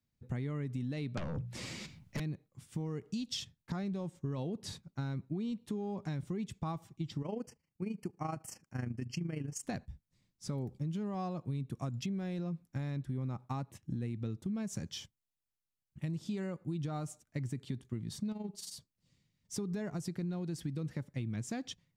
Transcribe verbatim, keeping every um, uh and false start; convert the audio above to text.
priority label. And for each kind of road, um, we need to, uh, for each path, each road, we need to add um, the Gmail step. So in general, we need to add Gmail and we want to add label to message. And here we just execute previous nodes. So there, as you can notice, we don't have a message,